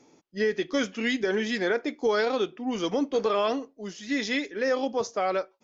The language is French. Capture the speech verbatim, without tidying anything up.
Il a été construit dans l'usine Latécoère de Toulouse-Montaudrain où siégeait l'Aéropostale.